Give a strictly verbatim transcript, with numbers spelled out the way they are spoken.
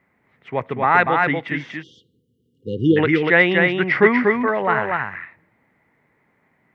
It's what the Bible teaches, that he'll exchange the truth for a lie.